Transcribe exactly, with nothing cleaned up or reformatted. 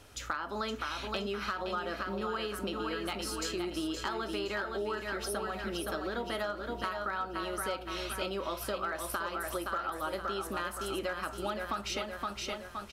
traveling, traveling and you have a lot of noise, maybe you're next to the elevator, or if you're someone who needs a little bit of background music, and you also are a side sleeper, a lot of these masks either have one function, function, function.